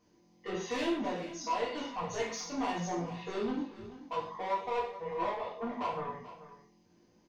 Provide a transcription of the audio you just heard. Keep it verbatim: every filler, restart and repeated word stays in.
Der Film war die zweite von sechs gemeinsamen Filmen von Crawford mit Robert Montgomery.